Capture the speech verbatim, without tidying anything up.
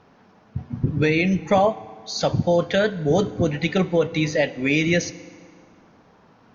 Weintraub supported both political parties at various